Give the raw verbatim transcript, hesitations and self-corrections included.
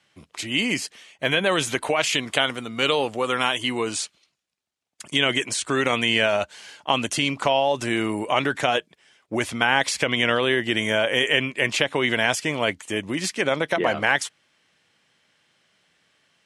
Jeez. And then there was the question kind of in the middle of whether or not he was, you know, getting screwed on the uh, on the team call to undercut with Max coming in earlier, getting uh, and and Checo even asking, like, did we just get undercut yeah. by Max?